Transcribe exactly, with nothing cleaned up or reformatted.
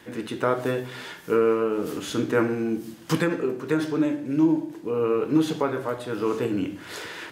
Electricitate, suntem, putem, putem spune, nu, nu se poate face zootehnie.